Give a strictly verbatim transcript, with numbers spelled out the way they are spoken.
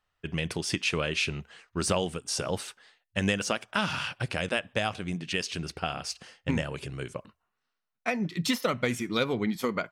mental situation resolve itself. And then it's like, ah, okay, that bout of indigestion has passed and mm. now we can move on. And just on a basic level, when you talk about